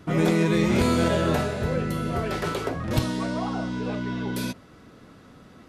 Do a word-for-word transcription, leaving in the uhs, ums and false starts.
मेरे